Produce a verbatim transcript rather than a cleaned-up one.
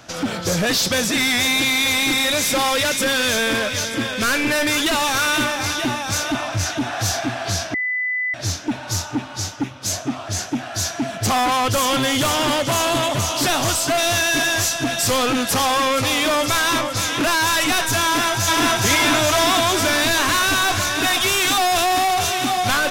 بهش به زیر سایت من نمیگم، تا دنیا باشه حسین سلطانی و من رعیتم. این روز